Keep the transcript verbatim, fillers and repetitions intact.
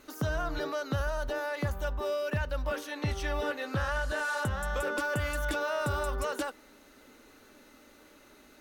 Сам лимонада, я с тобой рядом, больше ничего не надо.